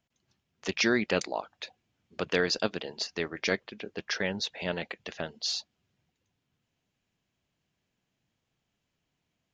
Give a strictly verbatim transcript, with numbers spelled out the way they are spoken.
The jury deadlocked, but there is evidence they rejected the transpanic defense.